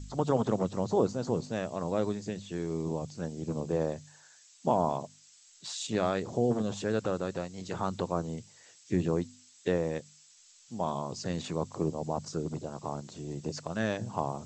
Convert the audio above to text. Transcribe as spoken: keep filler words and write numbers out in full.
もちろんもちろんもちろん、そうですね、そうですね。あの、外国人選手は常にいるので、まあ、試合、ホームの試合だったらだいたいにじはんとかに球場行って、まあ、選手が来るのを待つみたいな感じですかね。はい。